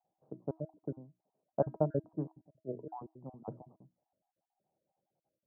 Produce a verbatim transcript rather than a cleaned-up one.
C'est peut-être une alternative aux horizons de la chanson.